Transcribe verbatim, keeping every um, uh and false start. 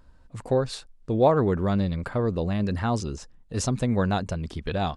Of course, the water would run in and cover the land and houses. It's something we're not done to keep it out.